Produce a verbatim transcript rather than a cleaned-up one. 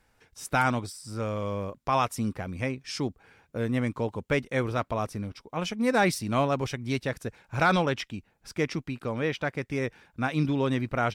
stánok s uh, palacinkami, hej, šup, uh, neviem koľko, päť eur za palacinočku. Ale však nedaj si, no, lebo však dieťa chce hranolečky s kečupíkom, vieš, také tie na indulone vyprážané